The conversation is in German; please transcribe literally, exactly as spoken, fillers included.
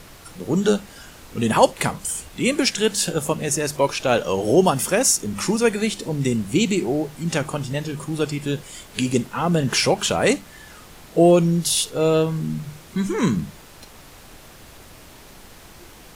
Runde. Und den Hauptkampf, den bestritt vom S C S Boxstall Roman Fress im Cruisergewicht um den W B O Intercontinental Cruiser Titel gegen Armen Ksokzai. Und, ähm, hm,